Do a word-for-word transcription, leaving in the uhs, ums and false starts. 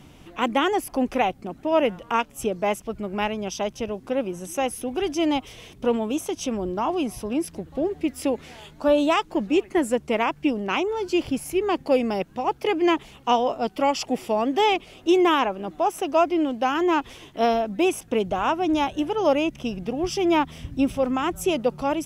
A danas konkretno, pored akcije besplatnog merenja šećera u krvi za sve sugrađane, promovisat ćemo novu insulinsku pumpicu koja je jako bitna za terapiju najmlađih i svima kojima je potrebna, a o trošku fonda je. I naravno, posle godinu dana bez predavanja i vrlo retkih druženja, informacije do korisnika